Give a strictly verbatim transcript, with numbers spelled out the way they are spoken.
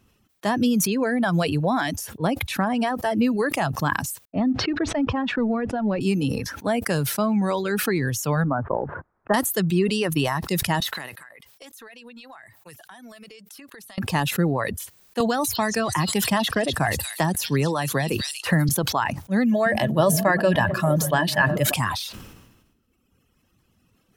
That means you earn on what you want, like trying out that new workout class, and two percent cash rewards on what you need, like a foam roller for your sore muscles. That's the beauty of the Active Cash credit card. It's ready when you are, with unlimited two percent cash rewards. The Wells Fargo Active Cash credit card. That's real life ready. Terms apply. Learn more at wellsfargo.com slash activecash.